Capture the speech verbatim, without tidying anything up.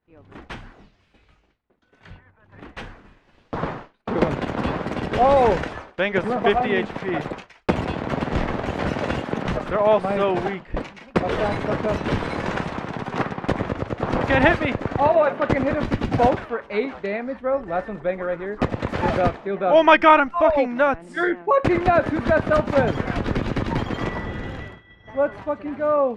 Oh! Benga's fifty H P. They're all so weak. Fuck that, fuck that. You can't hit me! Oh, I fucking hit him both for eight damage, bro. Last one's Benga right here. Shield up, shield up. Oh my god, I'm oh, fucking nuts! You're fucking nuts! Who's got self-res? Let's fucking go!